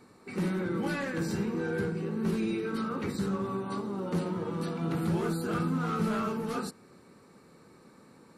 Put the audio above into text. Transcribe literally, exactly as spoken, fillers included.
When a singer can be a love song, the force of my love was